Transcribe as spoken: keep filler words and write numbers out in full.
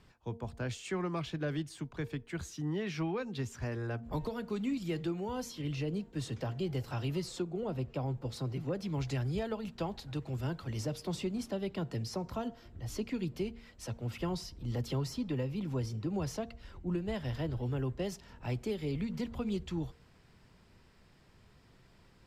Reportage sur le marché de la ville sous-préfecture signé Johan Jesrel. Encore inconnu il y a deux mois, Cyril Janik peut se targuer d'être arrivé second avec quarante pour cent des voix dimanche dernier. Alors il tente de convaincre les abstentionnistes avec un thème central, la sécurité. Sa confiance, il la tient aussi de la ville voisine de Moissac où le maire R N Romain Lopez a été réélu dès le premier tour.